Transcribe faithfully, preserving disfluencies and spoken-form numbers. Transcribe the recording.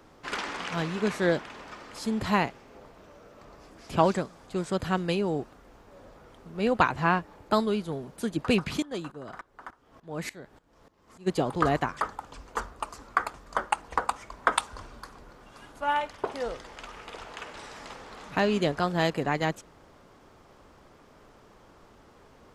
啊，一个是心态调整，就是说他没有没有把它当做一种自己被拼的一个模式、一个角度来打。Five two。还有一点，刚才给大家。